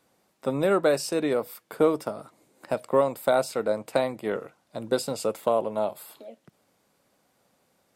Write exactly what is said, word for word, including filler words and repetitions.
The nearby city of Kota had grown faster than Tangier, and business had fallen off. Yeah.